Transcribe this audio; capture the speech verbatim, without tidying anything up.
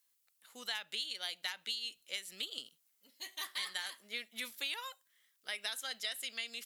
who that be. Like, that be is me. And that, you, you feel? Like, that's what Jesse made me